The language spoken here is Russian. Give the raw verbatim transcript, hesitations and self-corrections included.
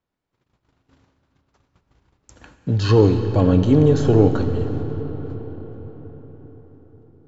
джой помоги мне с уроками